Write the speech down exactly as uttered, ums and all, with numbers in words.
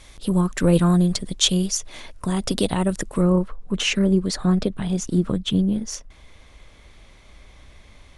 He walked right on into the chase, glad to get out of the grove, which surely was haunted by his evil genius.